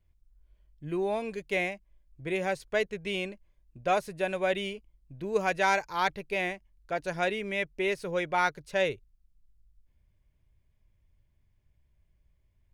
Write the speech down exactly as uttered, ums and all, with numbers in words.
लुओंगकेँ बृहस्पति दिन, दस जनवरी दू हजार आठकेँ कचहरीमे पेश होयबाक छै।